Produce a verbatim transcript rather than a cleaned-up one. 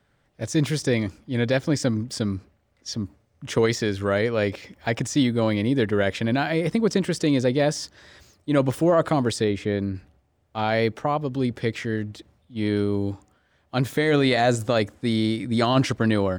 That's interesting. You know, definitely some some some choices, right? Like I could see you going in either direction. And I, I think what's interesting is, I guess, you know, before our conversation, I probably pictured you unfairly as like the the entrepreneur,